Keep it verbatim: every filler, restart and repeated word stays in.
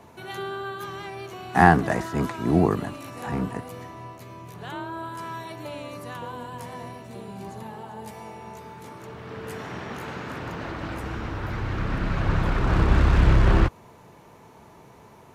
And I think you were meant behind it.